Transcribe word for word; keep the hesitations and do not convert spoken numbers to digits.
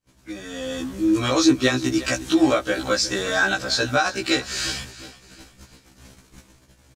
eh, numerosi impianti di cattura per queste anatre selvatiche.